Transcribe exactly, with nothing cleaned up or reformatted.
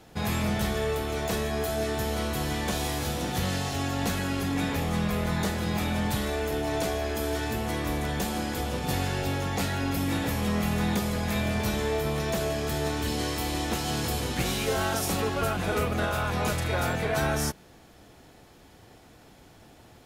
Rovná, hladká, krásná.